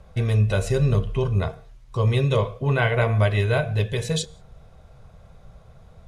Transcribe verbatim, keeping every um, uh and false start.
Alimentación nocturna, comiendo una gran variedad de peces.